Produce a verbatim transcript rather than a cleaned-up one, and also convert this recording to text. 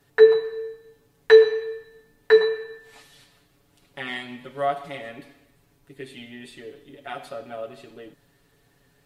And the right hand, because you use your, your outside mallet as your lead.